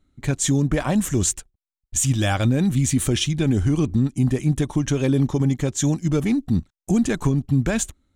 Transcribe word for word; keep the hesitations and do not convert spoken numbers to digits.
Kommunikation beeinflusst. Sie lernen, wie sie verschiedene Hürden in der interkulturellen Kommunikation überwinden und der Kunden best